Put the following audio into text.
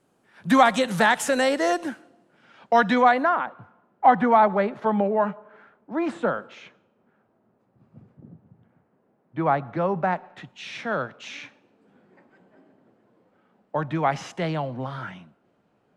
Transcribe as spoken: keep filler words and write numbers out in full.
Do I get vaccinated or do I not? Or do I wait for more research? Do I go back to church or do I stay online?